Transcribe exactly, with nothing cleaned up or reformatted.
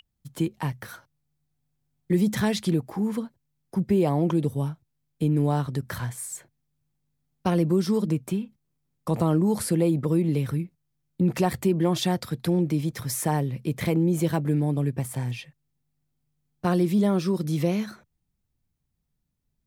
âcre. Le vitrage qui le couvre, coupé à angle droit, est noir de crasse. Par les beaux jours d'été, quand un lourd soleil brûle les rues, une clarté blanchâtre tombe des vitres sales et traîne misérablement dans le passage. Par les vilains jours d'hiver,